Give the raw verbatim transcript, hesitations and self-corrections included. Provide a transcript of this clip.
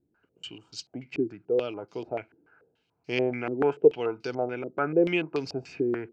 sus speeches y toda la cosa en agosto por el tema de la pandemia, entonces, eh